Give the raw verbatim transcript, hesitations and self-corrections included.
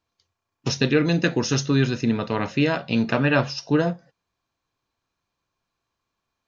Posteriormente cursó estudios de cinematografía en cámara oscura